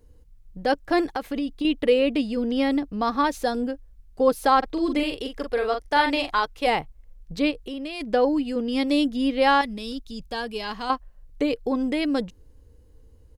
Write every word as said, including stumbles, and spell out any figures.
दक्खन अफ्रीकी trade union महासंघ COSATU दे इक प्रवक्ता ने आखेआ ऐ जे इ'नें दऊ यूनियनें गी रिहा नेईं कीता गेआ हा ते उं'दे मजूद